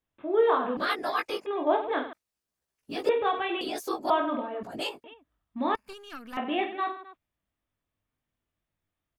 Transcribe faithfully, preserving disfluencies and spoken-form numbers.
फुलहरूमा नटेक्नुहोस् न। यदि तपाईले यसो गर्नुभयो भने म तिनीहरूलाई बेच्न